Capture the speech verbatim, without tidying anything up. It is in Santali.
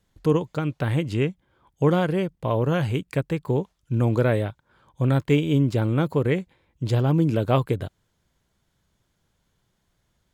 ᱵᱚᱛᱚᱨᱚᱜ ᱠᱟᱱ ᱛᱟᱦᱮᱸᱜ ᱡᱮ ᱚᱲᱟᱜ ᱨᱮ ᱯᱟᱣᱨᱟ ᱦᱮᱡ ᱠᱟᱛᱮ ᱠᱚ ᱱᱳᱝᱨᱟᱭᱟ, ᱚᱱᱟᱛᱮ ᱤᱧ ᱡᱟᱱᱞᱟ ᱠᱚᱨᱮ ᱡᱟᱞᱟᱢᱤᱧ ᱞᱟᱜᱟᱣ ᱠᱮᱫᱟ ᱾